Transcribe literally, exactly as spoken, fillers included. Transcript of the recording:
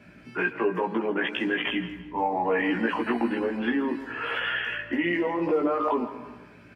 da je to dobilo neki, neki, ovaj, neku drugu dimenziju. I onda nakon